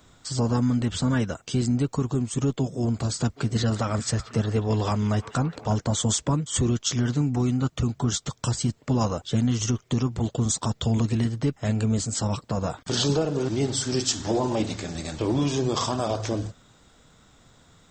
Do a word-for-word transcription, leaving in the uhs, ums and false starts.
адаммын деп санайды. Кезінде көркем сүрет окуун тастап кете жаздаган сәттерде болгонун айткан Балтас Оспан сүрөтчүлөрдүн боюнда төңкөрүстүк касиет болду және жүрөктөрү булкунуска толуу келеді деп әңгімесін сабақтады. Бір жылдар мен сүрөтчү бола алмайды екен деген өзүңө канагаттанып